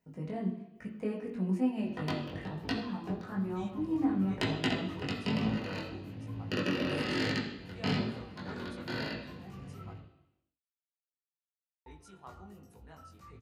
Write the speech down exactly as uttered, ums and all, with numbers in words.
들은 그때 그 동생에게 그렇게 반복하며 혼이 나며 배웠던 거죠.